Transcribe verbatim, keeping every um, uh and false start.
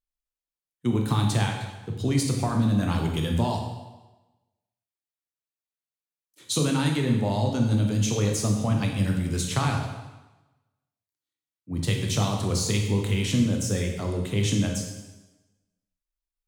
who would contact the police department, and then I would get involved. So then I get involved, and then eventually at some point I interview this child. We take the child to a safe location that's a, a location that's